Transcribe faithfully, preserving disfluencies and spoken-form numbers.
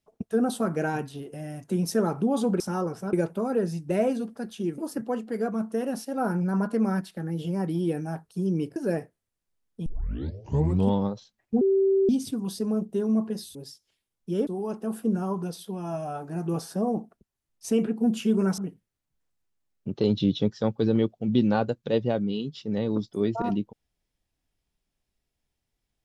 Então, na sua grade, é, tem, sei lá, duas salas obrigatórias e dez optativas. Você pode pegar matéria, sei lá, na matemática, na engenharia, na química, é. Como Nossa. É difícil você manter uma pessoa. E aí, eu até o final da sua graduação, sempre contigo na. Entendi. Tinha que ser uma coisa meio combinada previamente, né? Os dois ali.